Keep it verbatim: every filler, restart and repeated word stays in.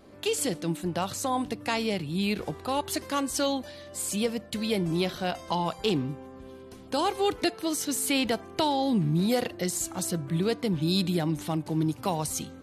Kies dit om vandag saam te kuier hier op Kaapse Kansel sewe twee nege A M. Daar word dikwels gesê dat taal meer is as 'n blote medium van kommunikasie.